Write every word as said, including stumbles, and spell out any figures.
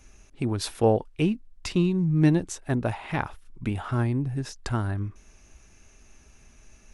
He was full eighteen minutes and a half behind his time.